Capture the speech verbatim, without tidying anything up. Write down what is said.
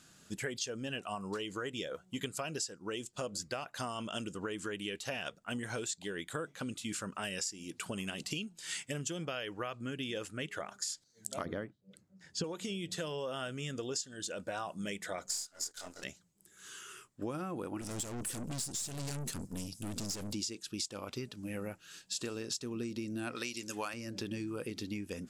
The Trade Show Minute on Rave Radio. You can find us at rave pubs dot com under the Rave Radio tab. I'm your host, Gary Kirk, coming to you from I S E twenty nineteen, and I'm joined by Rob Moody of Matrox. Hi, Gary. So what can you tell uh, me and the listeners about Matrox as a company? Well, we're one of those old companies that's still a young company. nineteen seventy-six we started, and we're uh, still uh, still leading uh, leading the way into new uh, into new ventures.